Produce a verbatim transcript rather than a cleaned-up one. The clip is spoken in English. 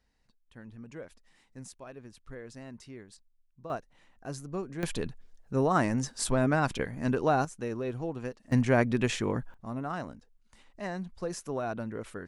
turned him adrift, in spite of his prayers and tears. But, as the boat drifted, the lions swam after, and at last they laid hold of it and dragged it ashore on an island, and placed the lad under a fir